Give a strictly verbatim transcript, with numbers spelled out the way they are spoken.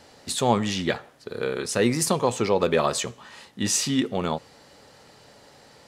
ils sont en huit gigas. Euh, ça existe encore ce genre d'aberration. Ici, on est en